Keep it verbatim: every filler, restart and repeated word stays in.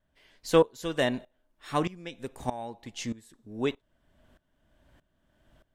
So, so then, how do you make the call to choose which